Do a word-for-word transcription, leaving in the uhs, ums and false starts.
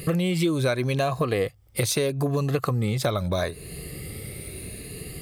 बर'नि जिउ जारिमिना हले एसे गुबुन रोखोमनि जालांबाय।